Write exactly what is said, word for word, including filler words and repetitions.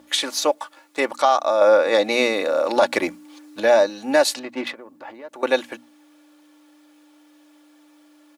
كشي السوق تيبقى آه يعني آه الله كريم، لا الناس اللي تيشريو الضحيات ولا الفل